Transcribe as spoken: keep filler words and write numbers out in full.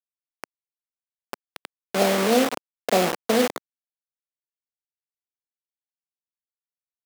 войны конфликт